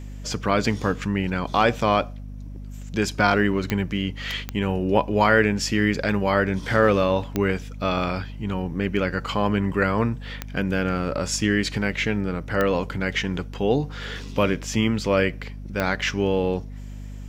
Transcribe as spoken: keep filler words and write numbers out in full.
surprising part for me. Now, I thought this battery was going to be, you know, wired in series and wired in parallel with, uh, you know, maybe like a common ground and then a, a series connection and then a parallel connection to pull. But it seems like the actual